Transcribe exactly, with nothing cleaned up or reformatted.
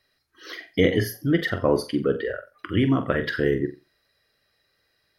Er ist Mitherausgeber der "Bremer Beiträge".